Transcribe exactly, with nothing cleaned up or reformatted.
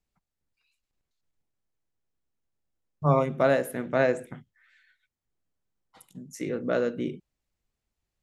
Oh, in palestra, in palestra. Sì, ho sbagliato a dire.